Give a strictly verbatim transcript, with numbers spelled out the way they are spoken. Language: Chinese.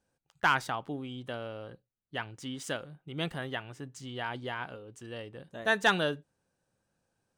大小不一的养鸡舍，里面可能养的是鸡啊、鸭、鹅之类的，但这样的